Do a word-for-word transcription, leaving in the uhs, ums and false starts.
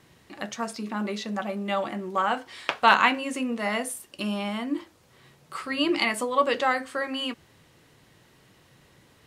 a trusty foundation that I know and love, but I'm using this in Cream and it's a little bit dark for me.